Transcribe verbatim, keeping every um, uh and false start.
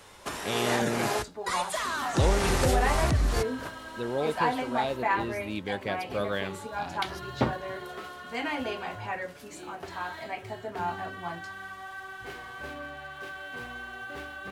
And lo and behold, the roller coaster ride that is the Bearcats program. On top of each other. Then I lay my pattern piece on top and I cut them out at one time.